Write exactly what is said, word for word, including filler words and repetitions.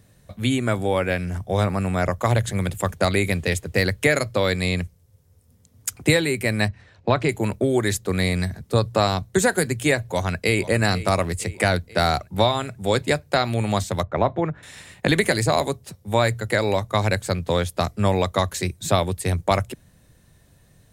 viime vuoden ohjelmanumero kahdeksankymmentä faktaa liikenteestä teille kertoi, niin tieliikennelaki kun uudistui, niin tota, pysäköintikiekkoahan ei enää tarvitse käyttää, vaan voit jättää muun muassa vaikka lapun. Eli mikäli saavut vaikka kello kahdeksantoista nolla kaksi, saavut siihen parkki